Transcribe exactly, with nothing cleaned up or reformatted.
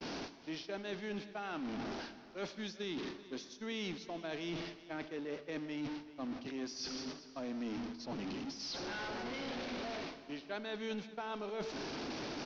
J'ai jamais vu une femme refuser de suivre son mari quand elle est aimée comme Christ a aimé son Église. J'ai jamais vu une femme refuser